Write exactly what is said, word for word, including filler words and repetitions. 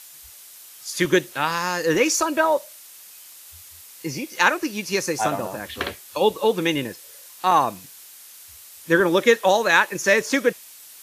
It's too good. Uh, are they Sunbelt? Is U I don't think U T S A Sunbelt actually. Old Old Dominion is. Um, they're gonna look at all that and say it's too good.